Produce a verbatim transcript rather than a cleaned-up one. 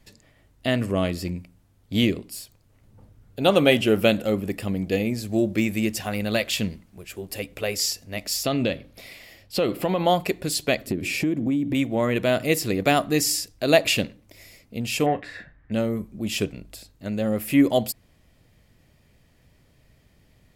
and rising yields. Another major event over the coming days will be the Italian election, which will take place next Sunday. So, from a market perspective, should we be worried about Italy, about this election? In short, no, we shouldn't. And there are a few obstacles.